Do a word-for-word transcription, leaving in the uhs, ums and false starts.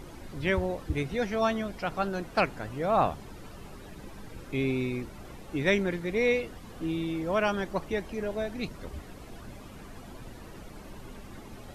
llevo dieciocho años trabajando en Talca, llevaba. Y, y de ahí me retiré y ahora me cogí aquí lo que es Cristo.